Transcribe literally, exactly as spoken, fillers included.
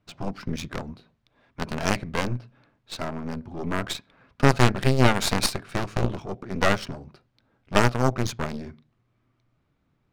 als beroepsmuzikant. Met een eigen band, samen met broer Max, trad hij begin jaren zestig veelvuldig op in Duitsland, later ook in Spanje.